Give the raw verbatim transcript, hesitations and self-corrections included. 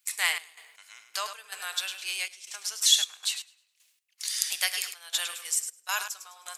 tknęli. Dobry menadżer wie, jak ich tam zatrzymać. I takich menadżerów jest bardzo mało na